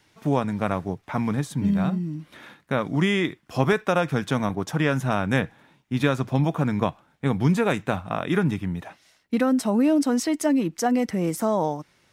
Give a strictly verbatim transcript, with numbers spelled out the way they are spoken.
보호하는가라고 반문했습니다. 음. 그러니까 우리 법에 따라 결정하고 처리한 사안을 이제 와서 번복하는 거 이거 문제가 있다. 아, 이런 얘기입니다. 이런 정의용 전 실장의 입장에 대해서